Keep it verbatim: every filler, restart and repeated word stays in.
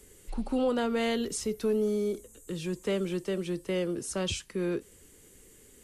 Coucou mon Amel, c'est Tony. Je t'aime, je t'aime, je t'aime. Sache que